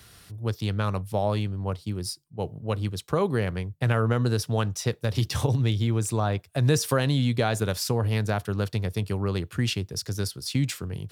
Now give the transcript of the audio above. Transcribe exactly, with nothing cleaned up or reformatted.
with the amount of volume and what he was what what he was programming. And I remember this one tip that he told me. He was like, and this for any of you guys that have sore hands after lifting, I think you'll really appreciate this because this was huge for me.